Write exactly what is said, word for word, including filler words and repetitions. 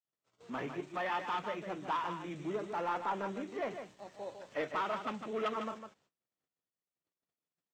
Mahigit pa yata sa isang daan libo yung talata ng Biblia. Opo. Eh para sampu lang ang